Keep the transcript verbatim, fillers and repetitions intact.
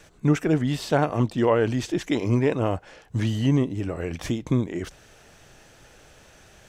Nu skal det vise sig, om de royalistiske englændere vigende i loyaliteten efter